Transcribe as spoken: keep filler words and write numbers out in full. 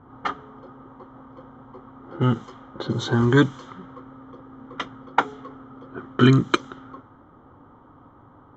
Hmm, doesn't sound good. Blink.